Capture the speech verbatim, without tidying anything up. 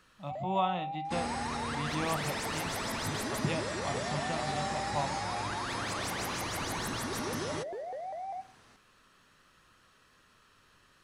A full unedited video has since appeared on the social media platform.